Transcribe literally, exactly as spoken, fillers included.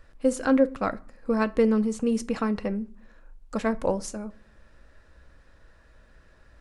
His underclerk, who had been on his knees behind him, got up also.